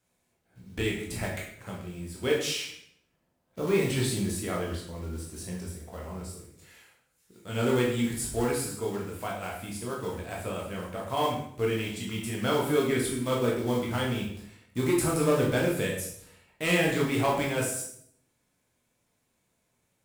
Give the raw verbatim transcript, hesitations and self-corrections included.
big tech companies, which it'll be interesting to see how they respond to this DeSantis thing, quite honestly. Another way that you can support us is go over to the Fight Laugh Feast Network, go over to F L F network dot com, put in H G B T and Memo Field, get a sweet mug like the one behind me. You'll get tons of other benefits, and you'll be helping us